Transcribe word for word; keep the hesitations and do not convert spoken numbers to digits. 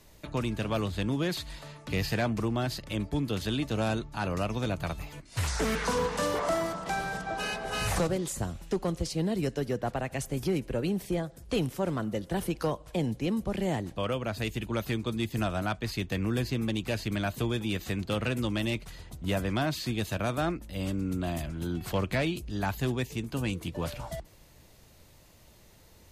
con intervalos de nubes que serán brumas en puntos del litoral a lo largo de la tarde. Cobelsa, tu concesionario Toyota para Castelló y provincia, te informan del tráfico en tiempo real. Por obras hay circulación condicionada en la A P siete en Nules y en Benicàssim, en la C V diez en Torrent Domenech, y además sigue cerrada en el Forcall la C V ciento veinticuatro.